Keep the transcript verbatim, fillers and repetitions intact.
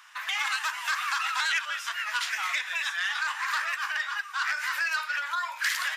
It was... It was... I've been up in the room.